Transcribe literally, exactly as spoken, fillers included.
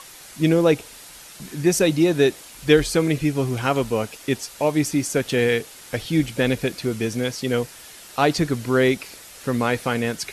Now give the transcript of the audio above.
You know, like this idea that there's so many people who have a book, it's obviously such a, a huge benefit to a business. You know, I took a break from my finance